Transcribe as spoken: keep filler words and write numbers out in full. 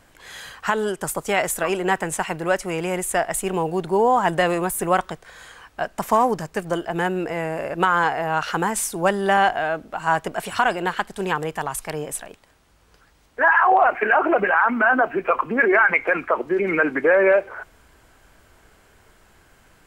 هل تستطيع إسرائيل أنها تنسحب دلوقتي وهي ليها لسه أسير موجود جوه؟ هل ده بيمثل ورقة تفاوض هتفضل أمام مع حماس، ولا هتبقى في حرج أنها حتى تنهي عمليتها العسكرية إسرائيل؟ لا، هو في الأغلب العام أنا في تقديري يعني كان تقديري من البداية